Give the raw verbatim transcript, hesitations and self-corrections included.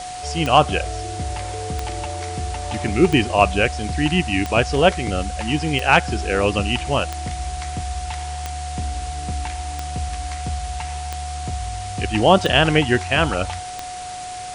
Scene objects. You can move these objects in three D view by selecting them and using the axis arrows on each one. If you want to animate your camera,